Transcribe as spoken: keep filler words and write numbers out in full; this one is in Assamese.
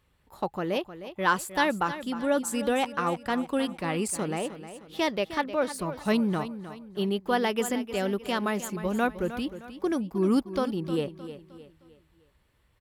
সকলে ৰাস্তাৰ বাকীবোৰক যিদৰে আওকাণ কৰি গাড়ী চলায় সেয়া দেখাত বৰ জঘন্য। এনেকুৱা লাগে যেন তেওঁলোকে আমাৰ জীৱনৰ প্ৰতি কোনো গুৰুত্ব নিদিয়ে।